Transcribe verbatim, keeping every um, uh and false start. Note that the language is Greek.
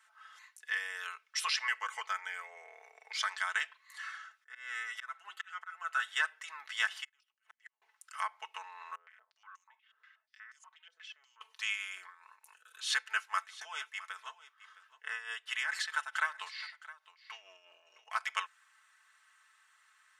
ε, στο σημείο που ερχόταν ο Σανκάρε, ε, για να πούμε και λίγα πράγματα για την διαχείριση του παιχνιδιού από τον Βόλονη. Ε, έχω την αίσθηση ότι σε πνευματικό επίπεδο ε, κυριάρχησε κατά κράτος του αντίπαλου